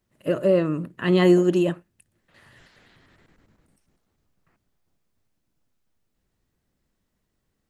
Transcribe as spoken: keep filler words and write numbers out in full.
eh, eh, añadiduría.